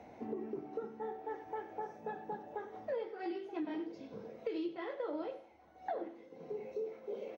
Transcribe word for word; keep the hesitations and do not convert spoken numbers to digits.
Революція, Марче. Твій тато ось тут.